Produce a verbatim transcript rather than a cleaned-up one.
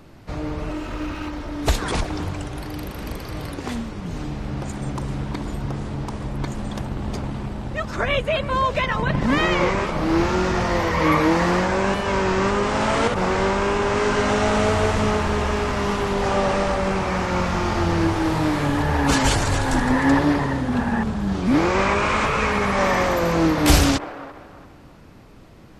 You crazy fool, get away from me!